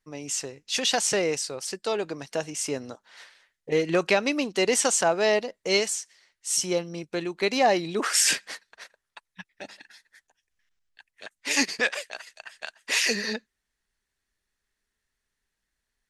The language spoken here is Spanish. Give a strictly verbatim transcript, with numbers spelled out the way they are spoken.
me dice, yo ya sé eso, sé todo lo que me estás diciendo. Eh, lo que a mí me interesa saber es si en mi peluquería hay luz.